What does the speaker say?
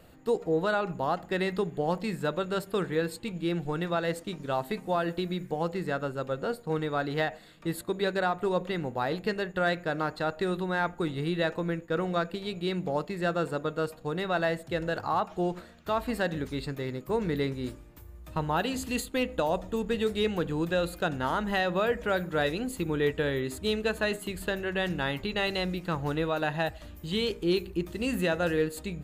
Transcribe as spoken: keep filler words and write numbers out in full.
तो ओवरऑल बात करें तो बहुत ही ज़बरदस्त और रियलिस्टिक गेम होने वाला है। इसकी ग्राफिक क्वालिटी भी बहुत ही ज़्यादा ज़बरदस्त होने वाली है। इसको भी अगर आप लोग अपने मोबाइल के अंदर ट्राई करना चाहते हो तो मैं आपको यही रेकमेंड करूँगा कि ये गेम बहुत ही ज़्यादा ज़बरदस्त होने वाला है। इसके अंदर आपको काफ़ी सारी लोकेशन देखने को मिलेंगी। हमारी इस लिस्ट में टॉप टू पे जो गेम मौजूद है उसका नाम है वर्ल्ड ट्रक ड्राइविंग सिमुलेटर। इस गेम का size six hundred ninety nine M B का होने वाला है। ये एक इतनी ज़्यादा रियलिस्टिक